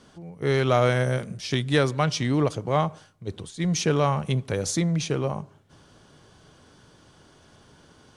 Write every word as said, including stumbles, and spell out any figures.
שהגיע הזמן שיהיו לחברה מטוסים שלה, עם טייסים משלה.